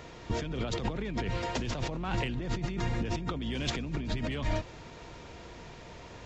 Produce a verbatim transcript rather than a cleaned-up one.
del gasto corriente. De esta forma, el déficit de cinco millones que en un principio